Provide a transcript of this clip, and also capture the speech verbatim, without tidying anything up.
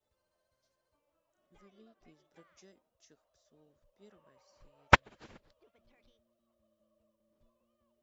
великий из бродячих псов первая серия.